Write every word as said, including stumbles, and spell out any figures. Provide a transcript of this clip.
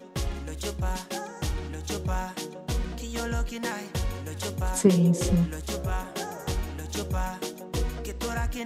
lo chupa, lo chupa, que yo lo que hay, lo chupa, sí, sí. Lo chupa, lo chupa, que tú ahora que